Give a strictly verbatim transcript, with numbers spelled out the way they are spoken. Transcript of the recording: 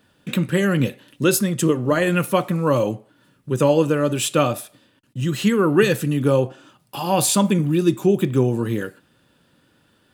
Comparing it, listening to it right in a fucking row with all of their other stuff, you hear a riff and you go, oh, something really cool could go over here.